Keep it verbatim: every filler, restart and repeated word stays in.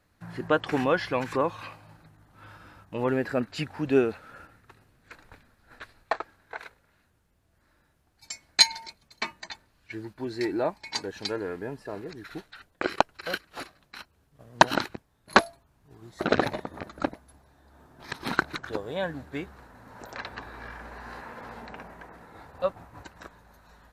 C'est pas trop moche là encore. On va lui mettre un petit coup de... Je vais vous poser là. La chandelle va bien me servir du coup. Hop. Vous risquez de rien louper. Hop.